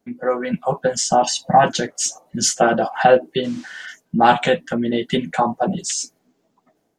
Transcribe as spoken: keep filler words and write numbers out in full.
improving open source projects instead of helping market-dominating companies.